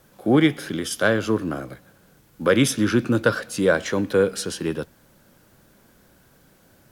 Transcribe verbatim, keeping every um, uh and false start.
Курит, листая журналы. Борис лежит на тахте, о чем-то сосредоточен.